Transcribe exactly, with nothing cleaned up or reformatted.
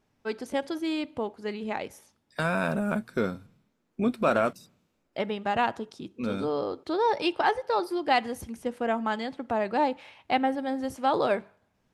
Oitocentos e poucos ali reais. Caraca, muito barato, É bem barato aqui. né? Tudo, tudo, e quase todos os lugares assim que você for arrumar dentro do Paraguai é mais ou menos esse valor.